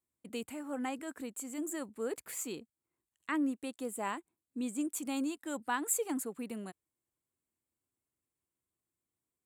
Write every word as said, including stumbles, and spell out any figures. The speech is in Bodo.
दैथायहरनाय गोख्रैथिजों जोबोद खुसि। आंनि पेकेजआ मिजिं थिनायनि गोबां सिगां सौफैदोंमोन।